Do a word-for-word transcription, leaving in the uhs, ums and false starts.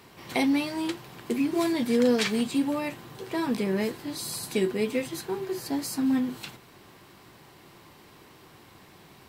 And mainly, if you want to do a Ouija board, don't do it. That's stupid. You're just going to possess someone.